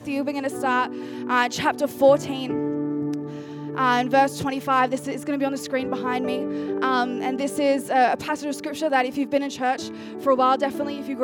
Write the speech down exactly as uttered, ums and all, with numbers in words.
We're going to start uh, chapter fourteen uh, and verse twenty-five. This is going to be on the screen behind me. Um, and this is a, a passage of scripture that if you've been in church for a while, definitely if you grew